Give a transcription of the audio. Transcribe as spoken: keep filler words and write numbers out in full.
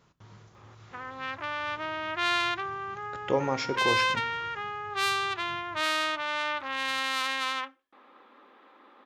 Кто Маши кошки?